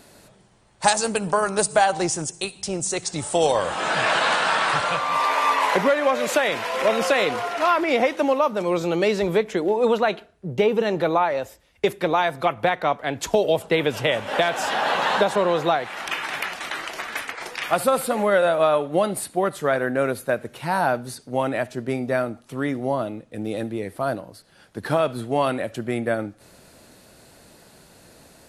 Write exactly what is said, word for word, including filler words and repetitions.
Hasn't been burned this badly since eighteen sixty-four. It really was insane. It was insane. No, I mean, hate them or love them, it was an amazing victory. It was like David and Goliath if Goliath got back up and tore off David's head. That's, that's what it was like. I saw somewhere that uh, one sports writer noticed that the Cavs won after being down three one in the N B A Finals. The Cubs won after being down